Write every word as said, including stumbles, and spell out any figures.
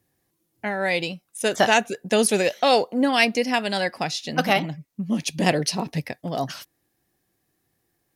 Alrighty. So, so that's, those were the, oh, no, I did have another question. Okay. On a much better topic. Well,